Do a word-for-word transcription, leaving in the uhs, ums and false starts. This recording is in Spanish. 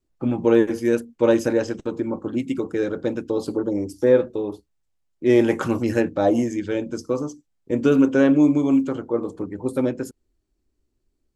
como por ahí decías, por ahí salía cierto tema político, que de repente todos se vuelven expertos en la economía del país, diferentes cosas. Entonces me trae muy, muy bonitos recuerdos, porque justamente